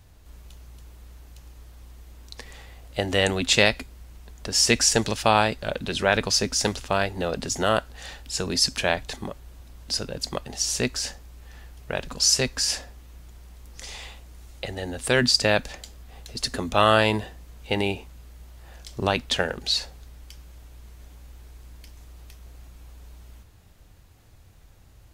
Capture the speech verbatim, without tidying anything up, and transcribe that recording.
And then we check, does six simplify? Uh, does radical six simplify? No, it does not. So we subtract, so that's minus six, radical six. And then the third step is to combine any like terms.